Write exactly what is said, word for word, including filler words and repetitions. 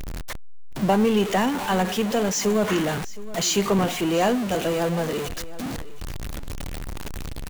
Va militar a l'equip de la seua vila, així com al filial del Reial Madrid.